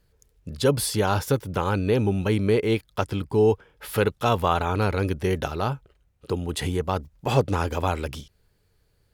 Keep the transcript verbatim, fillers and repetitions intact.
جب سیاست دان نے ممبئی میں ایک قتل کو فرقہ وارانہ رنگ دے ڈالا تو مجھے یہ بات بہت ناگوار لگی۔